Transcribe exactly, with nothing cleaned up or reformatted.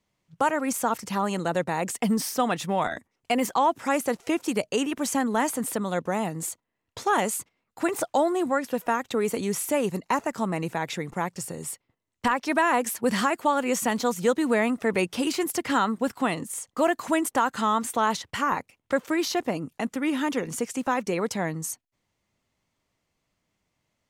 buttery soft Italian leather bags, and so much more. And is all priced at fifty to eighty percent less than similar brands. Plus, Quince only works with factories that use safe and ethical manufacturing practices. Pack your bags with high-quality essentials you'll be wearing for vacations to come with Quince. Go to quince.com slash pack for free shipping and three hundred sixty-five day returns.